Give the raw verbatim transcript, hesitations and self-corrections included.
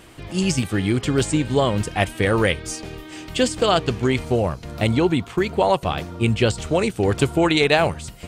Easy for you to receive loans at fair rates. Just fill out the brief form and you'll be pre-qualified in just twenty-four to forty-eight hours